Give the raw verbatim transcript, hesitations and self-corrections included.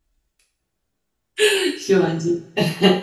洗碗机。